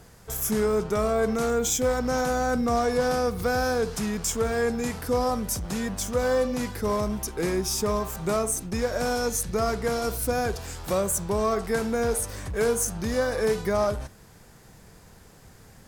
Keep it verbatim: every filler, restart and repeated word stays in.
Für deine schöne neue Welt, die Trainee kommt, die Trainee kommt. Ich hoffe, dass dir es da gefällt. Was morgen ist, ist dir egal.